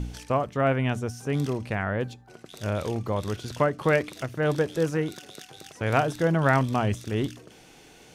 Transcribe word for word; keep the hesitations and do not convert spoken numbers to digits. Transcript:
Start driving as a single carriage. Uh, oh, God, which is quite quick. I feel a bit dizzy. So that is going around nicely.